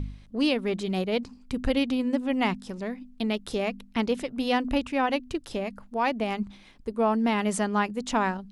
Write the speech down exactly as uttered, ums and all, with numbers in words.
We originated, to put it in the vernacular, in a kick, and if it be unpatriotic to kick, why then, the grown man is unlike the child.